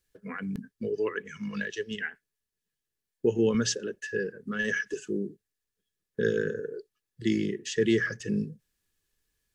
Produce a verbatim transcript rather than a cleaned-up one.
عن موضوع يهمنا جميعا، وهو مسألة ما يحدث لشريحة